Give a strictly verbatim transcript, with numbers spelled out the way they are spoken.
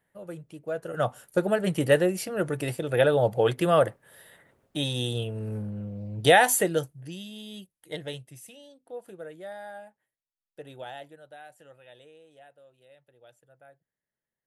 No, veinticuatro, no, fue como el veintitrés de diciembre porque dejé el regalo como por última hora. Y mm, ya se los di el veinticinco, fui para allá, pero igual yo notaba, se los regalé, ya todo bien, pero igual se notaba.